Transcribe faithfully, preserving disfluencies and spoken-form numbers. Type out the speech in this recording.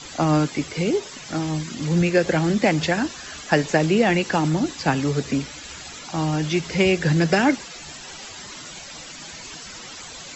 तिथे भूमिगत राहून त्यांच्या हालचाली आणि कामं चालू होती. जिथे घनदाट